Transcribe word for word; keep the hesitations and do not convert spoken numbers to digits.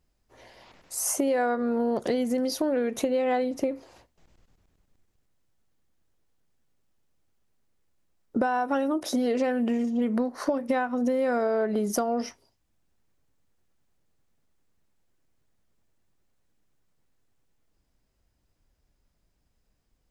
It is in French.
C'est euh, les émissions de télé-réalité. Bah, par exemple, j'ai j'aime- j'ai beaucoup regardé euh, Les Anges.